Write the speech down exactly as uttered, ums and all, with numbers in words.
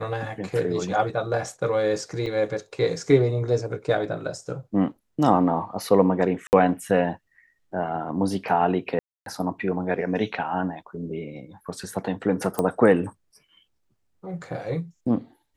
Non è che dici abita all'estero e scrive perché scrive in inglese perché abita all'estero. Mm. No, no, ha solo magari influenze uh, musicali che sono più magari americane, quindi forse è stata influenzata da quello. Ok. Mm.